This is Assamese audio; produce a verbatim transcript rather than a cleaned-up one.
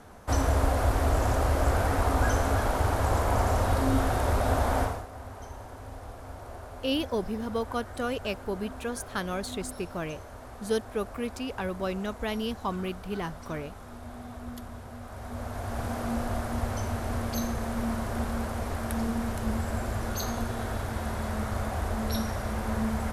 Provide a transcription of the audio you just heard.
এই অভিভাৱকত্বই এক পবিত্ৰ স্থানৰ সৃষ্টি কৰে য'ত প্ৰকৃতি আৰু বন্যপ্ৰাণীয়ে সমৃদ্ধি লাভ কৰে।